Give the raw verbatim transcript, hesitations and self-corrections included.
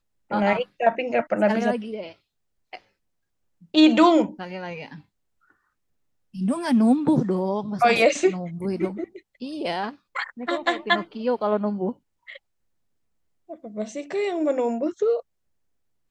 naik tapi nggak pernah Sekali bisa. Lagi deh. Hidung. Sekali lagi. Hidung nggak numbuh dong. Masa oh iya sih. Numbuh hidung. Iya. Ini kan kayak Pinocchio kalau numbuh. Apa sih kak yang menumbuh tuh?